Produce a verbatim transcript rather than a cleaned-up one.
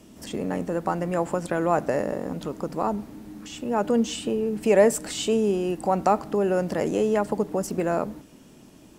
și dinainte de pandemie au fost reluate într-o câtva și atunci, firesc, și contactul între ei a făcut posibilă